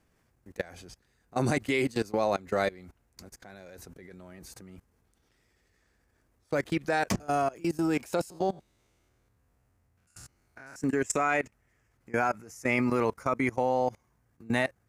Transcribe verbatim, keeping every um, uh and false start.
dashes on my gauges while I'm driving. That's kind of, that's a big annoyance to me. So I keep that uh, easily accessible. Passenger side, you have the same little cubby hole net